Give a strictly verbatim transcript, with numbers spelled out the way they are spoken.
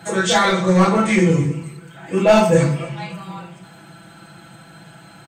For the child of God, what do you do? You love them.